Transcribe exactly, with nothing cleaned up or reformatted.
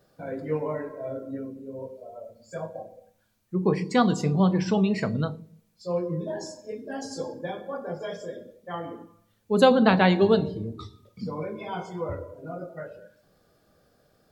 Uh, your, uh, your, your, uh, cell phone. 如果是这样的情况，这说明什么呢？ So if that's, if that's so, then what does that say? Tell you. 我再问大家一个问题。So let me ask you another question.